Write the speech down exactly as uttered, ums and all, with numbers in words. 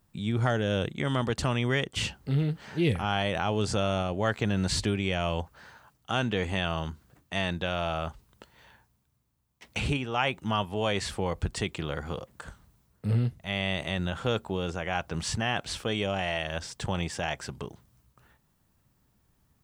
you heard of, you remember Tony Rich? Mm-hmm. Yeah. I I was uh, working in the studio under him, and uh, he liked my voice for a particular hook. Mm-hmm. And and the hook was, I got them snaps for your ass, twenty sacks of boo.